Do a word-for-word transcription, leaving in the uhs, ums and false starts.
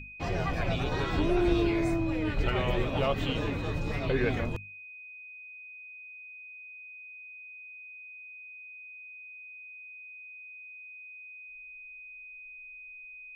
这个腰体很远的。